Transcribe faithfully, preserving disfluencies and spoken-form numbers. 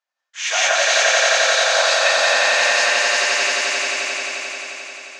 Scheiße.